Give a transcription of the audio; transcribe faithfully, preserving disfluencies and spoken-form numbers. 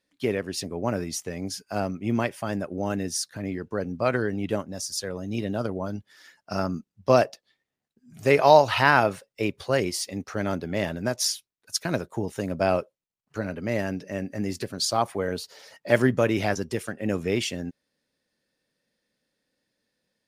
get every single one of these things. Um, you might find that one is kind of your bread and butter and you don't necessarily need another one. Um, but they all have a place in print on demand. And that's, that's kind of the cool thing about print on demand and, and these different softwares. Everybody has a different innovation